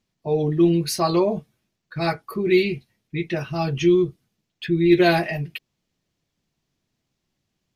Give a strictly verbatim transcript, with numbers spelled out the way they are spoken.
O Lung Salo, Ka Kuri, Rita Haju, Tuira and